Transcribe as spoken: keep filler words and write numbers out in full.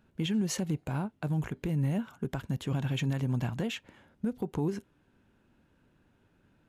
mais je ne le savais pas avant que le P N R, le Parc naturel régional des Monts d'Ardèche, me propose